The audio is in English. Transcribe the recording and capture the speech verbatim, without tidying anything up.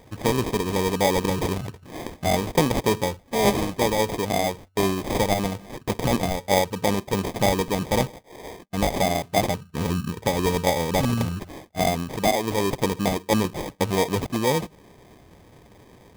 Totally put it together the ball like an engine. Um, from the paper, um, they'll also have the ceramic, the center of the Benetton College and Center, and that's a, that's a, um, quite a real bottle, that's mm. um, so that was always kind of my image of what whiskey was.